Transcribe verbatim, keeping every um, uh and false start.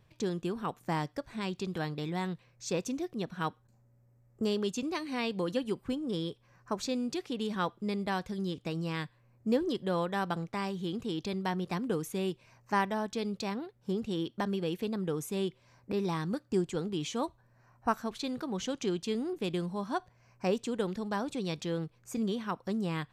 trường tiểu học và cấp hai trên toàn Đài Loan sẽ chính thức nhập học. Ngày mười chín tháng hai, Bộ Giáo dục khuyến nghị học sinh trước khi đi học nên đo thân nhiệt tại nhà. Nếu nhiệt độ đo bằng tay hiển thị trên ba mươi tám độ C và đo trên trán hiển thị ba mươi bảy phẩy năm độ C, đây là mức tiêu chuẩn bị sốt. Hoặc học sinh có một số triệu chứng về đường hô hấp, hãy chủ động thông báo cho nhà trường xin nghỉ học ở nhà